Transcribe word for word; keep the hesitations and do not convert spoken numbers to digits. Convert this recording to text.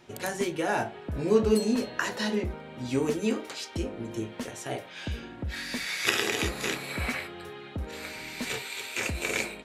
風が喉に当たるようにしてみてください。